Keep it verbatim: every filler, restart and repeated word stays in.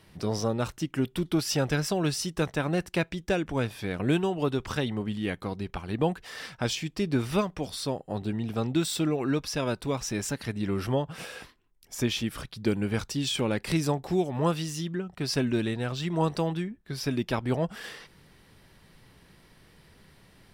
Dans un article tout aussi intéressant, le site internet capital point f r, le nombre de prêts immobiliers accordés par les banques a chuté de vingt pour cent en deux mille vingt-deux selon l'Observatoire C S A Crédit Logement. Ces chiffres qui donnent le vertige sur la crise en cours, moins visible que celle de l'énergie, moins tendue que celle des carburants.